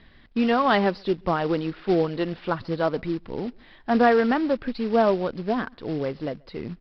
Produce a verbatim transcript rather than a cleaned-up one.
You know I have stood by when you fawned and flattered other people, and I remember pretty well what that always led to.